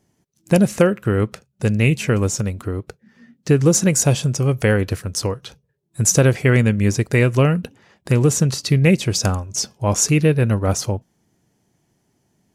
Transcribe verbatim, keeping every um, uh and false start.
Then a third group, the nature listening group, did listening sessions of a very different sort. Instead of hearing the music they had learned, they listened to nature sounds while seated in a restful